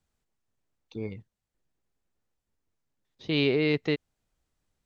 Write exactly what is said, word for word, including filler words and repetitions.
Que sí, este,